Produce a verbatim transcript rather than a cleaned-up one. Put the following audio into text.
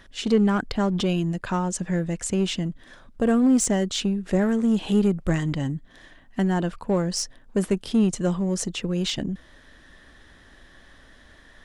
She did not tell Jane the cause of her vexation, but only said she verily hated Brandon, and that, of course, was the key to the whole situation.